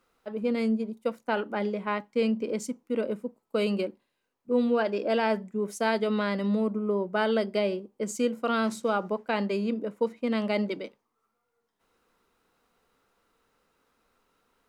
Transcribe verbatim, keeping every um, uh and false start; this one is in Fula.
Abi hinan jiɗi coftal ɓalli ha tengti e sippiro e fukko koyngel ɗum waɗi Elhadji Diouf Sadio Mané Modou Lo Balla Gaye e Jules François Bocandé yimɓe fof hina ngandi ɓe